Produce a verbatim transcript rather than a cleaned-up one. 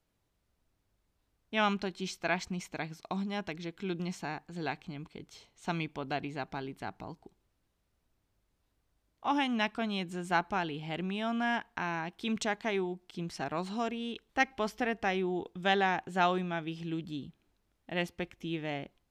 Ja mám totiž strašný strach z ohňa, takže kľudne sa zľaknem, keď sa mi podarí zapáliť zápalku. Oheň nakoniec zapálí Hermiona a kým čakajú, kým sa rozhorí, tak postretajú veľa zaujímavých ľudí, respektíve